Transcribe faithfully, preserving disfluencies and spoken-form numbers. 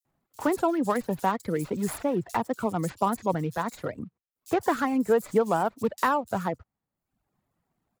Quince only works with factories that use safe, ethical, and responsible manufacturing. Get the high-end goods you'll love without the high